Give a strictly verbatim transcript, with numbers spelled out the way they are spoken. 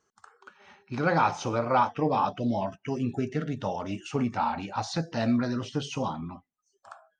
Il ragazzo verrà trovato morto in quei territori solitari a settembre dello stesso anno.